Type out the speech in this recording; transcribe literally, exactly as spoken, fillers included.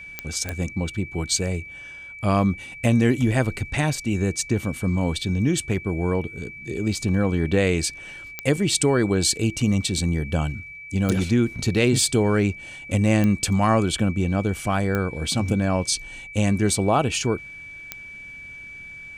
I think most people would say. Um, and there you have a capacity that's different from most. In the newspaper world, at least in earlier days, every story was eighteen inches and you're done. You know, yes. you do today's story, and then tomorrow there's going to be another fire or something mm-hmm. else, and there's a lot of short